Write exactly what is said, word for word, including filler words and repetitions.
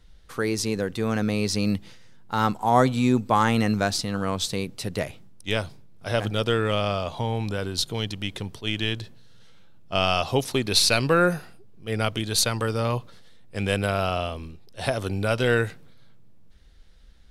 crazy. They're doing amazing. Um, are you buying and investing in real estate today? Yeah. I have okay. another uh, home that is going to be completed uh, hopefully December. May not be December, though. And then um, I have another